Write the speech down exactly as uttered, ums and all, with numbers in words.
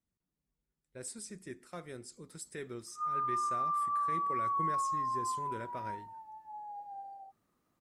La société Traviance Autostables Albessard fut créée pour la commercialisation de l'appareil.